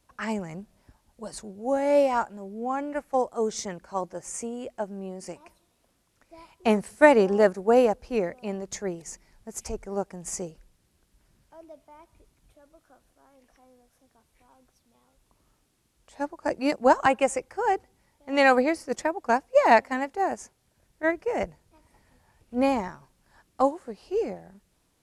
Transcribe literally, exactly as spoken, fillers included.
island was way out in the wonderful ocean called the Sea of Music. And Freddie lived way up here in the trees. Let's take a look and see. On the back, Treblecote Flying kind of looks like a frog's mouth. Treblecote, yeah, well, I guess it could. And then over here's the treble clef. Yeah, it kind of does. Very good. Now, over here,